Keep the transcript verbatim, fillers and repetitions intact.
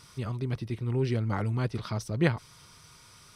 لأنظمة تكنولوجيا المعلومات الخاصة بها.